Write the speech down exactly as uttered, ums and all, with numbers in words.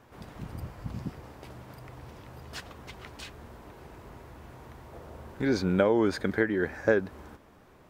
Look at his nose compared to your head.